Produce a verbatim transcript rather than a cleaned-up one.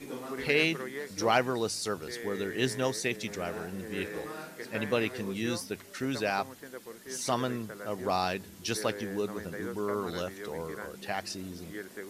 paid driverless service where there is no safety driver in the vehicle. Anybody can use the Cruise app, summon a ride, just like you would with an Uber or Lyft or, or taxis, and